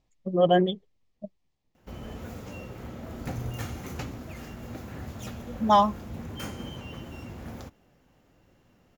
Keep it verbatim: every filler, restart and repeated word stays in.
oder nicht? Genau.